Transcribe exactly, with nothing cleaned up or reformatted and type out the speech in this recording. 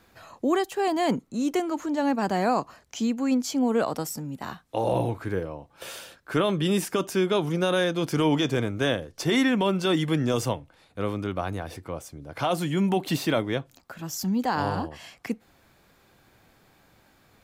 올해 초에는 이 등급 훈장을 받아요. 귀부인 칭호를 얻었습니다. 어, 그래요. 그럼 미니스커트가 우리나라에도 들어오게 되는데 제일 먼저 입은 여성, 여러분들 많이 아실 것 같습니다. 가수 윤복희 씨라고요? 그렇습니다. 어. 그